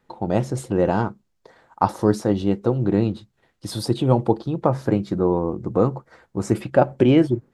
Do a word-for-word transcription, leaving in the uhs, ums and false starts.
começa a acelerar, a força G é tão grande que se você tiver um pouquinho para frente do, do banco, você fica preso